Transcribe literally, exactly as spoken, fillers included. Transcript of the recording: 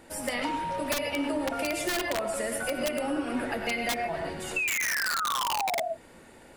them to get into vocational courses if they don't want to attend that college.